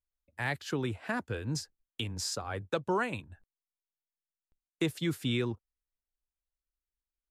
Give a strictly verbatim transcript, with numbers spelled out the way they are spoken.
actually happens inside the brain. If you feel